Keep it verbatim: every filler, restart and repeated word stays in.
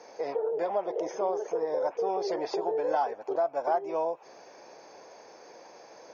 ברמן וקיסוס רצו שהם ישירו בלייב, אתה יודע, ברדיו